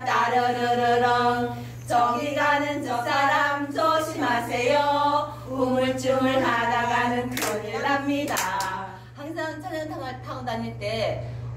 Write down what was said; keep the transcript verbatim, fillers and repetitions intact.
따르르르렁 저기 가는 저 사람 조심하세요. 우물쭈물 하다가는 큰일 납니다. 항상 차를 타고 다닐 때